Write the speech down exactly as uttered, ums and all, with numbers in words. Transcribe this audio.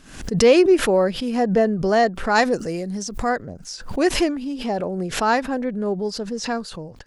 The day before, he had been bled privately in his apartments. With him he had only five hundred nobles of his household.